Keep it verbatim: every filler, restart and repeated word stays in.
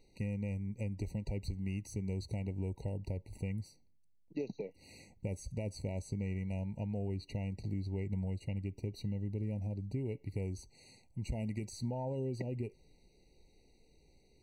and and different types of meats and those kind of low carb type of things? Yes, sir. That's that's fascinating. Um, I'm always trying to lose weight, and I'm always trying to get tips from everybody on how to do it, because I'm trying to get smaller as I get